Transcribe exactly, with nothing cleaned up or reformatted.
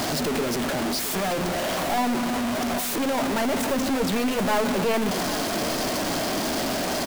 Just take it as it comes. Right. Um, you know, my next question is really about, again,